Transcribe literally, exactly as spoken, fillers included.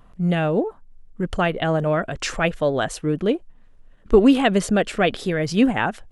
"No," replied Eleanor a trifle less rudely. "But we have as much right here as you have.